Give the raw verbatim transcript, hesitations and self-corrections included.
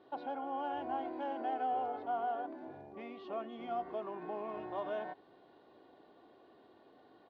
Ser buena y generosa y soñó con un mundo de